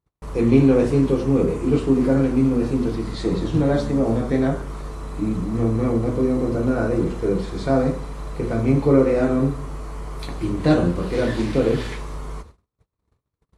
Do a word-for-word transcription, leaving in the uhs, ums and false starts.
en mil novecientos nueve y los publicaron en mil novecientos dieciséis. Es una lástima, una pena, y no, no, no he podido encontrar nada de ellos, pero se sabe que también colorearon, pintaron, porque eran pintores,